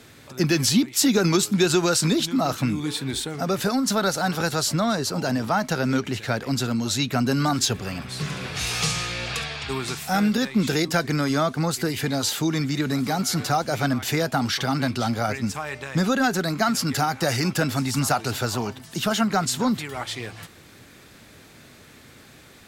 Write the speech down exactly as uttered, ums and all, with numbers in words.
In den siebzigern mussten wir sowas nicht machen. Aber für uns war das einfach etwas Neues und eine weitere Möglichkeit, unsere Musik an den Mann zu bringen. Am dritten Drehtag in New York musste ich für das Foolin'-Video den ganzen Tag auf einem Pferd am Strand entlang reiten. Mir wurde also den ganzen Tag der Hintern von diesem Sattel versohlt. Ich war schon ganz wund.